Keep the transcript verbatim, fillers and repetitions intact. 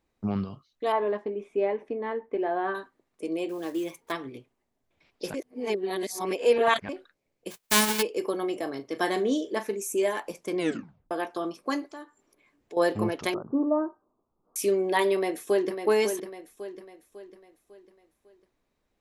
mundo. Claro, la felicidad al final te la da tener una vida estable. Este de plano es estable económicamente. Para mí la felicidad es tener, pagar todas mis cuentas, poder comer tranquila. Si un año me fue el después, me fue el de me fue el de me fue el de me fue el de me fue el de